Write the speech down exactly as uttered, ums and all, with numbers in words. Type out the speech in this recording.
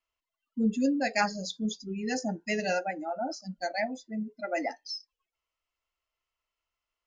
Conjunt de cases construïdes amb pedra de Banyoles en carreus ben treballats.